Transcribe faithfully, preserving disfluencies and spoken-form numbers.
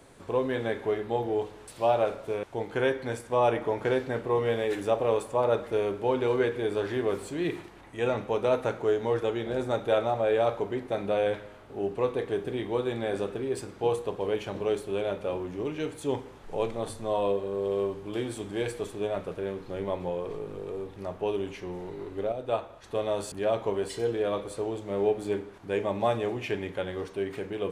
Promjene koji mogu stvarati konkretne stvari, konkretne promjene i zapravo stvarati bolje uvjete za život svih. Jedan podatak koji možda vi ne znate, a nama je jako bitan, da je u protekle tri godine za trideset posto povećan broj studenata u Đurđevcu, odnosno blizu dvjesto studenata trenutno imamo na području grada, što nas jako veseli, jer ako se uzme u obzir da ima manje učenika nego što ih je bilo